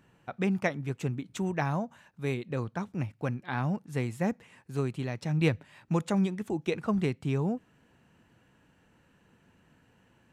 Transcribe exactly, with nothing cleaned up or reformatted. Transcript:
À, bên cạnh việc chuẩn bị chu đáo về đầu tóc này, quần áo, giày dép, rồi thì là trang điểm, một trong những cái phụ kiện không thể thiếu